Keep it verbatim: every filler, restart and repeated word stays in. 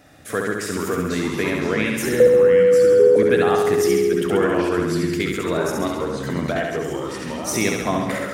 Fredrickson from the band Rancid. We've been off because he's been touring over in the U K for the last month. We're coming back with C M Punk.